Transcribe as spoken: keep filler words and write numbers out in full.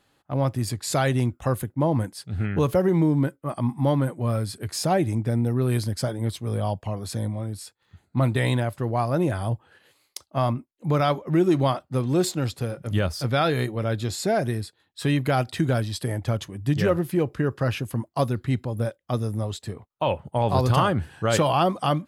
I want these exciting, perfect moments. Mm-hmm. Well, if every movement uh, moment was exciting, then there really isn't exciting. It's really all part of the same one. It's mundane after a while anyhow. Um, what I really want the listeners to yes. evaluate what I just said is, so you've got two guys you stay in touch with. Did yeah. you ever feel peer pressure from other people that other than those two? Oh, all the, all the time. time. Right. So I'm, I'm,